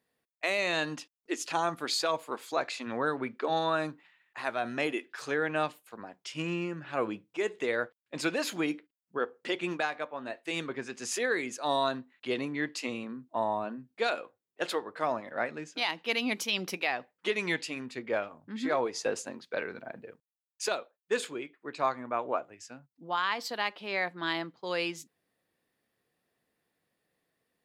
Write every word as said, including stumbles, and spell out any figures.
And it's time for self-reflection. Where are we going? Have I made it clear enough for my team? How do we get there? And so this week, we're picking back up on that theme because it's a series on getting your team on go. That's what we're calling it, right, Lisa? Yeah, getting your team to go. Getting your team to go. Mm-hmm. She always says things better than I do. So this week, we're talking about what, Lisa? Why should I care if my employees